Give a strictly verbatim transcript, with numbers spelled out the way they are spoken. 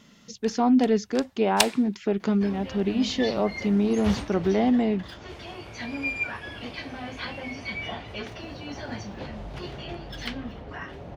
ist besonders gut geeignet für kombinatorische Optimierungsprobleme.